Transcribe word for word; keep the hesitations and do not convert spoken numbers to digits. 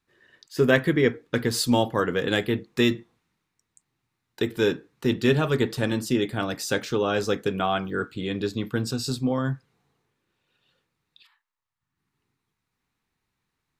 So that could be a like a small part of it, and I could they like the they did have like a tendency to kind of like sexualize like the non-European Disney princesses more.